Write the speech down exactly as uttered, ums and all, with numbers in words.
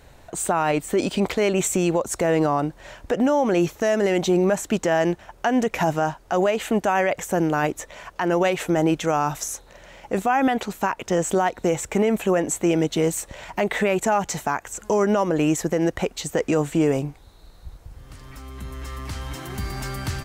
side so that you can clearly see what's going on. But normally thermal imaging must be done undercover, away from direct sunlight and away from any drafts. Environmental factors like this can influence the images and create artefacts or anomalies within the pictures that you're viewing.